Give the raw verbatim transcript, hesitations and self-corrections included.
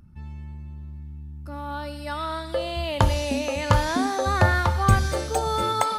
Kaya ngene lelakonku